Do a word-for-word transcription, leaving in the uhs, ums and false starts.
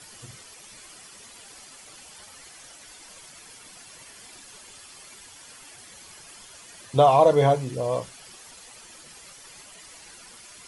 لا، عربي هادي اه.